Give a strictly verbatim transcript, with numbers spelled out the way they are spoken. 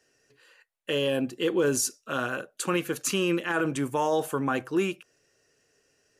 And it was uh, twenty fifteen Adam Duvall for Mike Leake.